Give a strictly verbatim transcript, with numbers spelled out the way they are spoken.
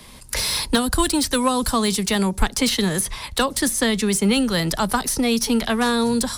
Now, according to the Royal College of General Practitioners, doctors' surgeries in England are vaccinating around